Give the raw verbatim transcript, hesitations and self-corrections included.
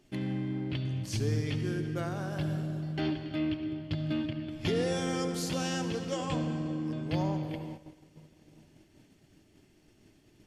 Say goodbye. Hear him slam the door and walk